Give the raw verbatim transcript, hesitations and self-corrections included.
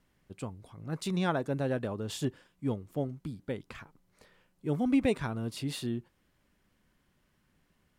的状况。那今天要来跟大家聊的是永丰必备卡。永丰必备卡呢，其实